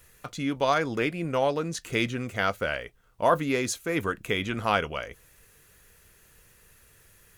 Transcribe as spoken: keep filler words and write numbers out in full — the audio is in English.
Brought to you by Lady Norland's Cajun Cafe, R V A's favorite Cajun hideaway.